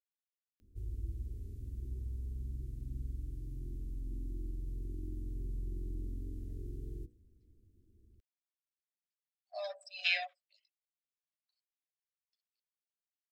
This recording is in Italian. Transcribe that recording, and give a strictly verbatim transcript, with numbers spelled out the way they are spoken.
Oddio.